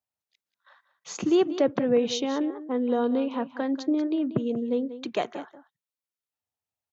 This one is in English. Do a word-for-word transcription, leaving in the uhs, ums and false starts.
Sleep deprivation and learning have continually been linked together.